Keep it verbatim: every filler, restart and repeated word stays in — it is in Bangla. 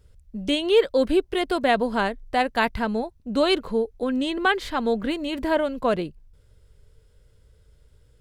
ডিঙির অভিপ্রেত ব্যবহার তার কাঠামো, দৈর্ঘ্য ও নির্মাণ সামগ্রী নির্ধারণ করে।